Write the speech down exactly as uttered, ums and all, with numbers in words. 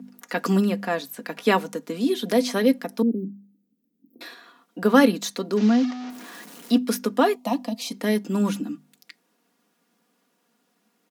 как мне кажется, как я вот это вижу, да, человек, который говорит, что думает, и поступает так, как считает нужным.